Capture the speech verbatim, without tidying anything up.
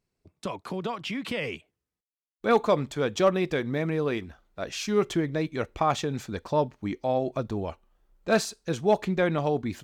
dot co dot U K. Welcome to a journey down memory lane that's sure to ignite your passion for the club we all adore. This is Walking Down the Holby